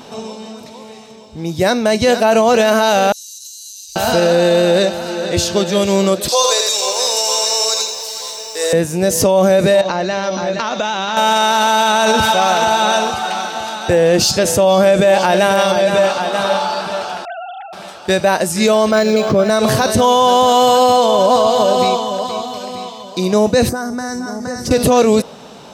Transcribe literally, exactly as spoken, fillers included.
میگم مگه قراره حرف عشق و جنون و تو بدونی به اذن صاحب علم ابوالفضل، به عشق صاحب علم به بعضی ها من میکنم خطابی، اینو بفهمن که تا روز